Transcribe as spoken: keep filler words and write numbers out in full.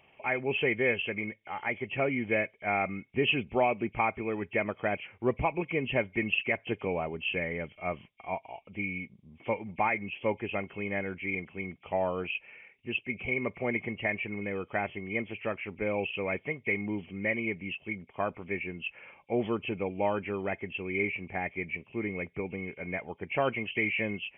I will say this. I mean, I could tell you that um, this is broadly popular with Democrats. Republicans have been skeptical, I would say, of, of uh, the fo- Biden's focus on clean energy and clean cars. This became a point of contention when they were crafting the infrastructure bill. So I think they moved many of these clean car provisions over to the larger reconciliation package, including like building a network of charging stations,